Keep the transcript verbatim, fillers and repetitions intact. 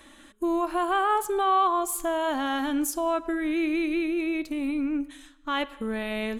who has no sense or breeding, I pray,